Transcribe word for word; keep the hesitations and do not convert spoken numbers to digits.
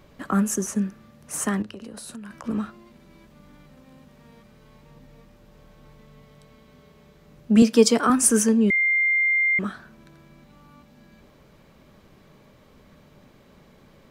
Ansızın sen geliyorsun aklıma. Bir gece ansızın yüzüme.